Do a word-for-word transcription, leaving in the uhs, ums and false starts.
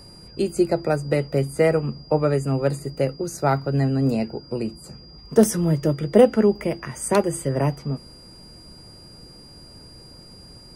I Cicaplast B pet serum obavezno uvrstite u svakodnevnu njegu lica. To su moje tople preporuke, a sada se vratimo